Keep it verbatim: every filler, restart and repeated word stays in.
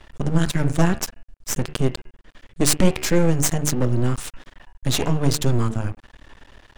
"For the matter of that," said Kid, "you speak true and sensible enough, as you always do, mother.